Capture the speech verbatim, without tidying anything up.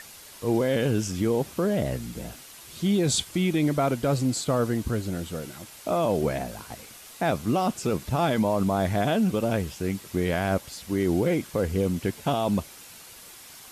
Where's your friend? He is feeding about a dozen starving prisoners right now. Oh, well, I have lots of time on my hands, but I think perhaps we wait for him to come.